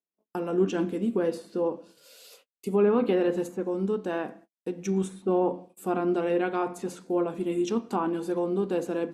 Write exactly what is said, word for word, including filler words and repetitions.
alla luce anche di questo, ti volevo chiedere se secondo te è giusto far andare i ragazzi a scuola fino ai diciotto anni o secondo te sarebbe